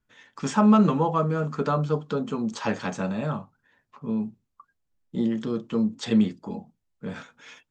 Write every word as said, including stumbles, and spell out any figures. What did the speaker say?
그 산만 넘어가면 그 다음서부터는 좀 잘 가잖아요. 그 일도 좀 재미있고.